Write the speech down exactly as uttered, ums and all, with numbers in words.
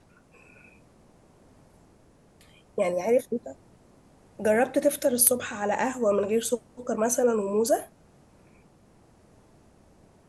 يعني عارف انت، جربت تفطر الصبح على قهوة من غير سكر مثلا وموزة؟